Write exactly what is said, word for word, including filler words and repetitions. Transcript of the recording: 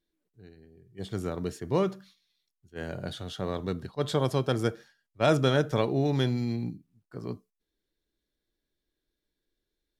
יש לזה הרבה סיבות, יש עכשיו הרבה בדיחות שרצות על זה, ואז באמת ראו מין כזאת